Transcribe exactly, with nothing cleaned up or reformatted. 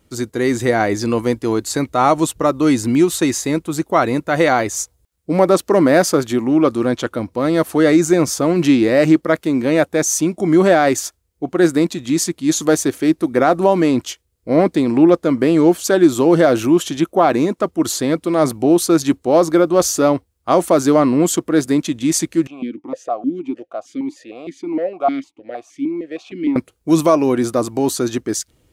e três reais e noventa e oito centavos para dois mil seiscentos e quarenta reais. Uma das promessas de Lula durante a campanha foi a isenção de I R para quem ganha até cinco mil reais. O presidente disse que isso vai ser feito gradualmente. Ontem, Lula também oficializou o reajuste de quarenta por cento nas bolsas de pós-graduação. Ao fazer o anúncio, o presidente disse que o dinheiro para saúde, educação e ciência não é um gasto, mas sim um investimento. Os valores das bolsas de pesquisa